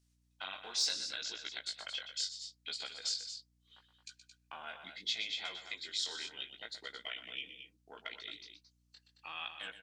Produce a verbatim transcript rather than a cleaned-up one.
uh, or send them as LiquidText projects, just like this. Uh, you can change how things are sorted in LiquidText, whether by name or by date. Uh, and of